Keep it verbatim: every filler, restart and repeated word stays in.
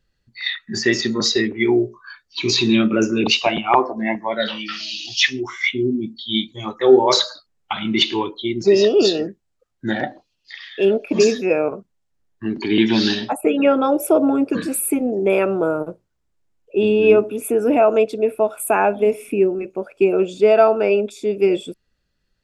Não sei se você viu que o cinema brasileiro está em alta, né? Agora, no último filme que ganhou até o Oscar, Ainda Estou Aqui, não sei Sim. se você... Né? Incrível. Incrível, né? Assim, eu não sou muito de cinema e uhum. eu preciso realmente me forçar a ver filme, porque eu geralmente vejo